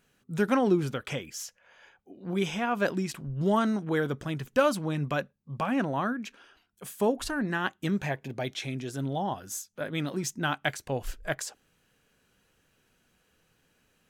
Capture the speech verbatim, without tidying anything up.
they're going to lose their case. We have at least one where the plaintiff does win, but by and large, folks are not impacted by changes in laws. I mean, at least not ex post, ex